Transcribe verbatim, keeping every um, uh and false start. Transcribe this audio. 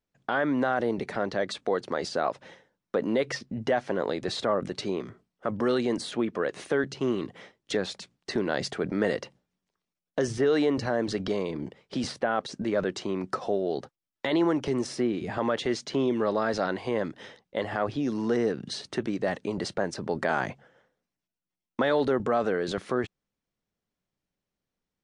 I'm not into contact sports myself, but Nick's definitely the star of the team. A brilliant sweeper at thirteen, just too nice to admit it. A zillion times a game, he stops the other team cold. Anyone can see how much his team relies on him and how he lives to be that indispensable guy. My older brother is a first